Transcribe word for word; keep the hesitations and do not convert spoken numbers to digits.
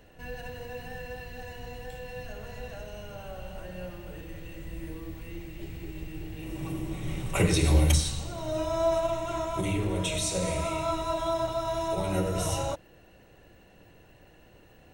Crazy horse, we hear what you say. One Earth.